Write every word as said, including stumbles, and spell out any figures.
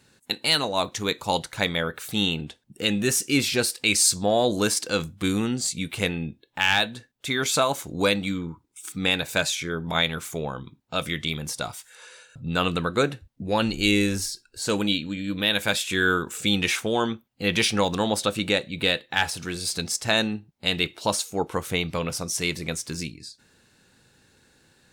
an analog to it called Chimeric Fiend. And this is just a small list of boons you can add to yourself when you manifest your minor form of your demon stuff. None of them are good. One is, so when you, when you manifest your fiendish form, in addition to all the normal stuff you get, you get acid resistance ten and a plus four profane bonus on saves against disease.